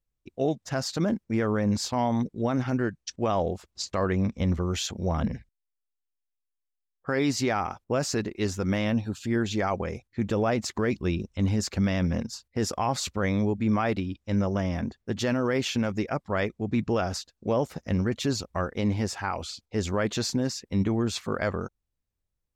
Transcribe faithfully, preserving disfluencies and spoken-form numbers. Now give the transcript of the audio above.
the Old Testament. We are in Psalm one hundred twelve, starting in verse one. Praise Yah. Blessed is the man who fears Yahweh, who delights greatly in his commandments. His offspring will be mighty in the land. The generation of the upright will be blessed. Wealth and riches are in his house. His righteousness endures forever.